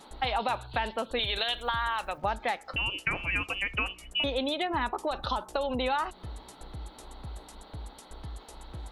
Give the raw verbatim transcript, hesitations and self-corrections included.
ไอเอาแบบแฟนตาซีเลิศล่าแบบว่าแดร็กมีอันนี้ด้วยไหมประกวดคอสตูมดีวะ